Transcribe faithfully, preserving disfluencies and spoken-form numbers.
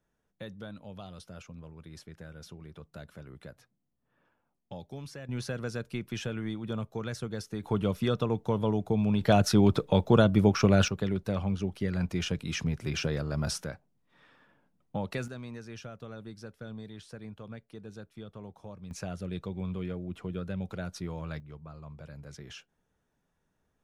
Egyben a választáson való részvételre szólították fel őket. A komszernyő szervezet képviselői ugyanakkor leszögezték, hogy a fiatalokkal való kommunikációt a korábbi voksolások előtt elhangzó kijelentések ismétlése jellemezte. A kezdeményezés által elvégzett felmérés szerint a megkérdezett fiatalok harminc százaléka gondolja úgy, hogy a demokrácia a legjobb államberendezés.